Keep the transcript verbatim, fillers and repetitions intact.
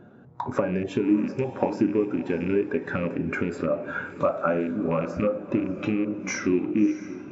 financially it's not possible to generate that kind of interest lah. But I was not thinking through it